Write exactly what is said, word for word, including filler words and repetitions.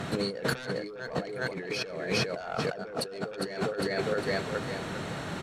I mean, currently, like, currently, you're showing, show, uh, show, I go to program, program, program, program.